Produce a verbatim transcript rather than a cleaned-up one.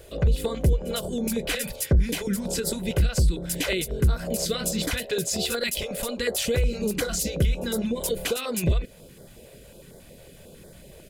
Hab mich von unten nach oben gekämpft, Revoluzer so wie Castro. Ey, achtundzwanzig Battles, ich war der King von der Train und dass die Gegner nur Aufgaben waren.